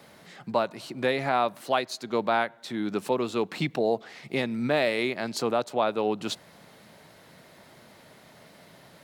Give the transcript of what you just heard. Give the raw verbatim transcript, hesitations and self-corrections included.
But they have flights to go back to the Photozoo people in May, and so that's why they'll just